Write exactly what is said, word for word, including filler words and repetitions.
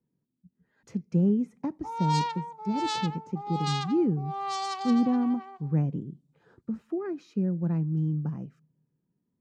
Today's episode is dedicated to getting you freedom ready. Before I share what I mean by